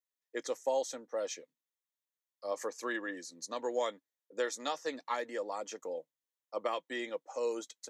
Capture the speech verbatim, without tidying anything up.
It's a false impression uh, for three reasons. Number one, there's nothing ideological about being opposed to